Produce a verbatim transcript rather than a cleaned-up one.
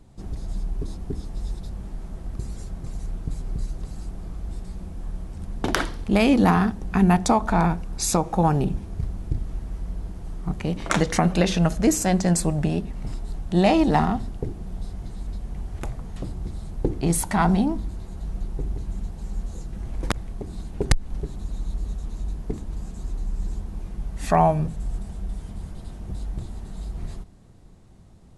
Leila anatoka sokoni. Okay, the translation of this sentence would be Leila is coming from